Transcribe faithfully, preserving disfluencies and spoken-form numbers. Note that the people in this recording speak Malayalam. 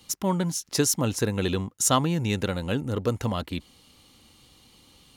കറസ്പോണ്ടൻസ് ചെസ്സ് മത്സരങ്ങളിലും സമയ നിയന്ത്രണങ്ങൾ നിർബന്ധമാക്കി.